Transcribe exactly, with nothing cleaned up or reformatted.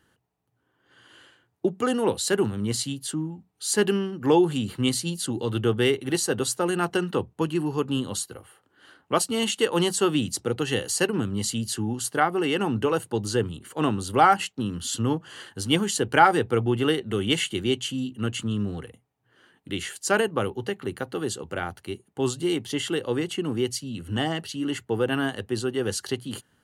Uplynulo sedm měsíců, sedm dlouhých měsíců od doby, kdy se dostali na tento podivuhodný ostrov. Vlastně ještě o něco víc, protože sedm měsíců strávili jenom dole v podzemí, v onom zvláštním snu, z něhož se právě probudili do ještě větší noční můry. Když v Caretbaru utekli Katovi z oprátky, později přišli o většinu věcí v ne příliš povedené epizodě ve Skřetích